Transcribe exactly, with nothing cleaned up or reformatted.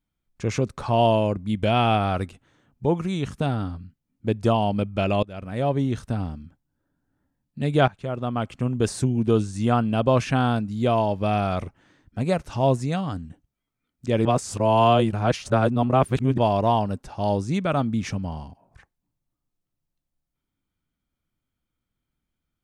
چو شد کار بی برگ بگریختم، به دام بلا در نیاویختم. نگه کردم اکنون به سود و زیان، نباشند یاور مگر تازیان. گری وسرای هشت نام رفت واران تازی برم بیشمار.